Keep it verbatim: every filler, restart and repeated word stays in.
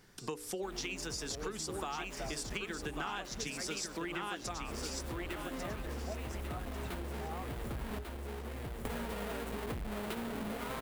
Before Jesus is crucified, is Peter denies Jesus three different times. Three different times.